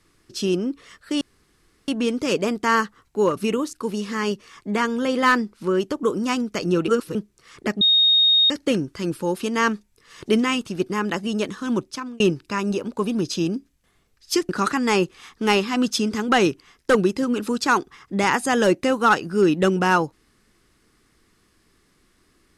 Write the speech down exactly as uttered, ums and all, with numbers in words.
chín khi biến thể Delta của virus cô vít hai đang lây lan với tốc độ nhanh tại nhiều địa phương, đặc biệt các tỉnh, thành phố phía Nam. Đến nay thì Việt Nam đã ghi nhận hơn một trăm nghìn ca nhiễm cô vít mười chín. Trước khó khăn này, ngày hai mươi chín tháng bảy, Tổng Bí thư Nguyễn Phú Trọng đã ra lời kêu gọi gửi đồng bào